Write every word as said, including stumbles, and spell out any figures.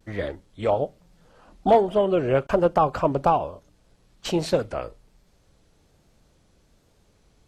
人有，梦中的人看得到看不到，青色灯。